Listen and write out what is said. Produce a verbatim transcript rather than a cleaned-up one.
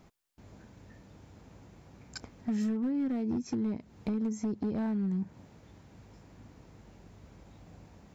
живые родители эльзы и анны